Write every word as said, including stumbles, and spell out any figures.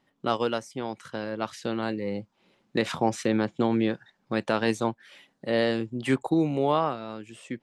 la relation entre euh, l'Arsenal et les Français maintenant mieux. Ouais, t'as raison. Euh, du coup, moi, euh, je suis